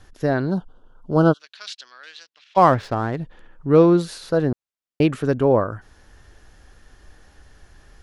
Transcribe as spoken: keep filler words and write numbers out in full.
Then one of the customers at the far side rose suddenly and made for the door.